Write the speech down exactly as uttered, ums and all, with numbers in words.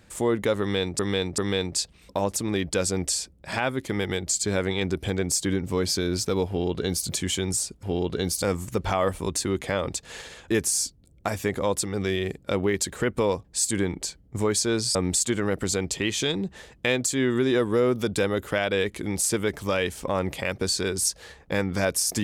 Ford government, government, government ultimately doesn't have a commitment to having independent student voices that will hold institutions, hold inst- of the powerful to account. It's, I think, ultimately a way to cripple student voices, um, student representation, and to really erode the democratic and civic life on campuses. And that's